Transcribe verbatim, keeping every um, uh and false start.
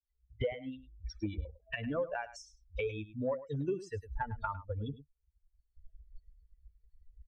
Denny Trio. I know that's a more elusive pen company.